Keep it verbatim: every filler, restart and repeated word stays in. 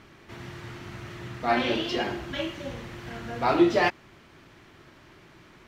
Bao nhiêu cha? Bao nhiêu cha?